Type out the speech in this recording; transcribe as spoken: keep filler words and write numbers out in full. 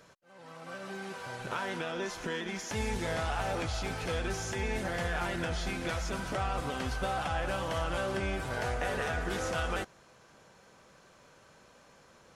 I know this pretty C-girl, I wish you could've seen her. I know she got some problems, but I don't wanna leave her. And every time I